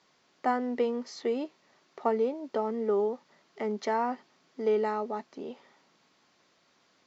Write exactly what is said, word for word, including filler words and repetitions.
Tan Beng Swee Pauline Dawn Loh and Jah Lelawati